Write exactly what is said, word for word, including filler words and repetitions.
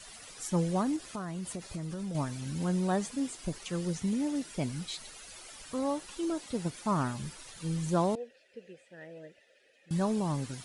So one fine September morning, when Leslie's picture was nearly finished, Earl came up to the farm, resolved to be silent no longer.